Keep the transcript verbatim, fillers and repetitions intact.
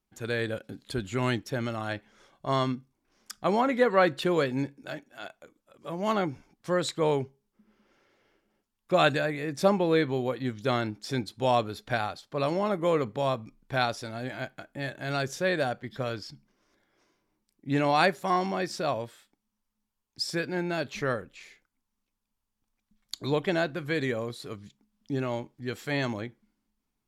today to to join Tim and I. Um, I want to get right to it, and I I, I want to first go. God, it's unbelievable what you've done since Bob has passed. But I want to go to Bob passing. I, I and I say that because, you know, I found myself sitting in that church, looking at the videos of, you know, your family,